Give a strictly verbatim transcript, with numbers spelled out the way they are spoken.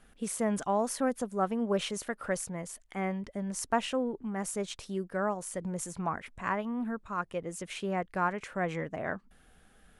He sends all sorts of loving wishes for Christmas, and a special message to you girls, said Missus March, patting her pocket as if she had got a treasure there.